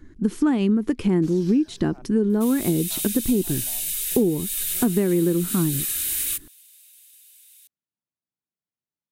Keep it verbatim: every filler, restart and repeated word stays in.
the flame of the candle reached up to the lower edge of the paper, or a very little higher.